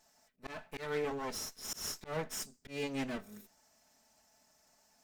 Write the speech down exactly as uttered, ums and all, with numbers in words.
that area was starts being in a